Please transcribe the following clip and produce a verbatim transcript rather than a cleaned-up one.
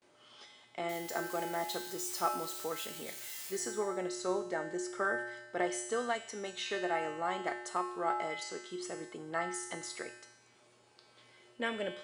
and I'm going to match up this topmost portion here. This is where we're going to sew down this curve, but I still like to make sure that I align that top raw edge so it keeps everything nice and straight. Now I'm going to